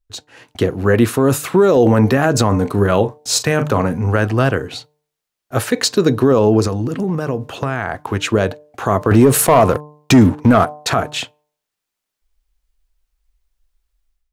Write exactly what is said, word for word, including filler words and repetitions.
"Get ready for a thrill when Dad's on the grill," stamped on it in red letters. Affixed to the grill was a little metal plaque which read, "Property of Father. Do not touch."